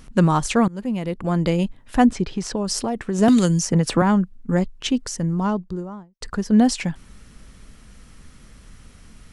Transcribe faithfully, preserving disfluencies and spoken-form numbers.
The master, on looking at it one day, fancied he saw a slight resemblance in its round red cheeks and mild blue eyes to Clytemnestra.